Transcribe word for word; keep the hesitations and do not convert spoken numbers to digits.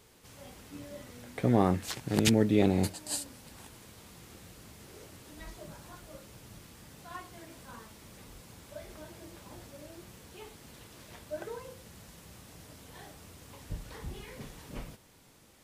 Come on, I need more D N A.